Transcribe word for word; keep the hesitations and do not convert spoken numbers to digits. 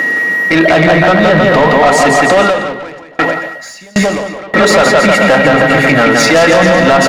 El ayuntamiento aceptó la propuesta, siendo los propios artistas los que financiaron las